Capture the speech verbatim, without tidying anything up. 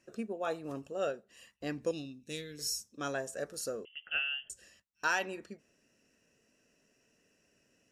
people why you unplug, and boom, there's my last episode. I needed people